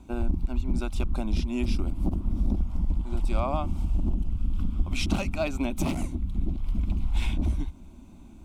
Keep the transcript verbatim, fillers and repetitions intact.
äh, habe ich ihm gesagt, ich habe keine Schneeschuhe. Er hat gesagt, ja, ob ich Steigeisen hätte.